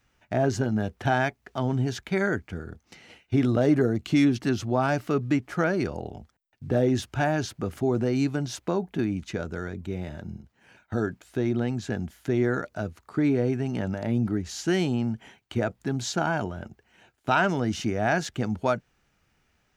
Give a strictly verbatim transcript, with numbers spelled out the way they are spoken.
as an attack on his character. He later accused his wife of betrayal. Days passed before they even spoke to each other again. Hurt feelings and fear of creating an angry scene kept him silent. Finally, she asked him what